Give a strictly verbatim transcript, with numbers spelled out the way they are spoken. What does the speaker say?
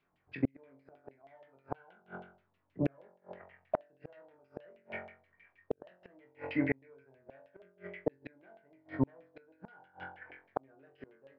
to be doing something all the time? No, that's a terrible mistake. The best thing that you can do as an investor is do nothing most of the time. I mean, unless you're a day